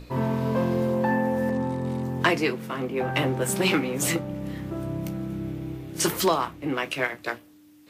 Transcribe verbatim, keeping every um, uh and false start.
I do find you endlessly amusing. It's a flaw in my character.